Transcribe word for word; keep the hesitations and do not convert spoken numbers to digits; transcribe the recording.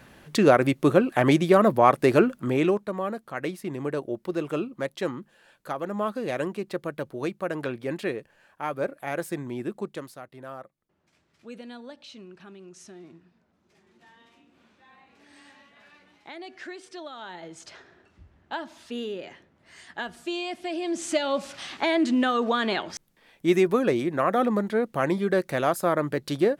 வெற்று அறிவிப்புகள், அமைதியான வார்த்தைகள், மேலோட்டமான கடைசி நிமிட ஒப்புதல்கள் மற்றும் கவனமாக அரங்கேற்றப்பட்ட புகைப்படங்கள் என்று அவர் அரசின் மீது குற்றம் சாட்டினார். With an election coming soon and it crystallized a fear, a fear for himself and no one else. இதேவேளை நாடாளுமன்ற பணியிட கலாசாரம் பற்றிய